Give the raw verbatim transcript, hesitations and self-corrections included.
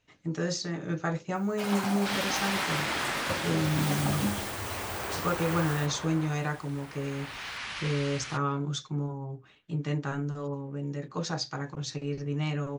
Entonces, eh, me parecía muy, muy interesante, em, porque, bueno, en el sueño era como que, que estábamos como intentando vender cosas para conseguir dinero